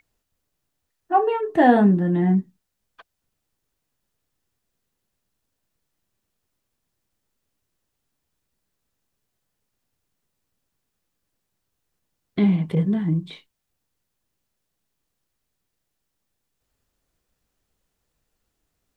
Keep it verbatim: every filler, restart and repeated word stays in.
aumentando, né? É verdade.